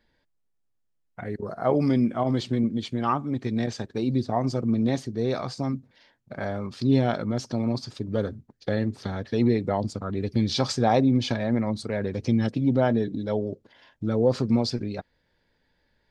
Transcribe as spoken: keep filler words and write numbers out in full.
ايوه، او من او مش من مش من عامة الناس، هتلاقيه بيتعنظر من الناس اللي هي اصلا آه، فيها ماسكه مناصب في البلد، فاهم؟ فهتلاقيه بي- بيعنصر عليه، لكن الشخص العادي مش هيعمل عنصريه عليه. لكن هتيجي بقى ل- لو لو وافد مصري